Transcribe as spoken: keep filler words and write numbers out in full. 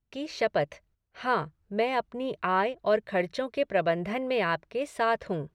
की शपथ, हाँ, मैं अपनी आय और खर्चों के प्रबंधन में आपके साथ हूँ।